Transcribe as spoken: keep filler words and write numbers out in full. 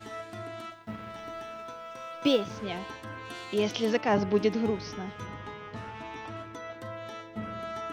Песня, если заказ будет грустно.